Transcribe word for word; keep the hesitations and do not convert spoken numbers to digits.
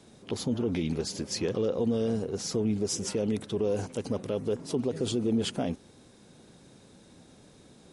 To są drogie inwestycje, ale one są inwestycjami, które tak naprawdę są dla każdego mieszkańca.